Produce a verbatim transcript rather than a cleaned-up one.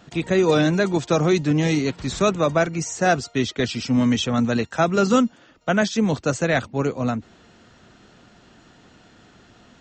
دقیقه آینده گفتارهای دنیای اقتصاد و برگ سبز پیشکشی شما می شوند، ولی قبل از آن به نشر مختصر اخبار عالم.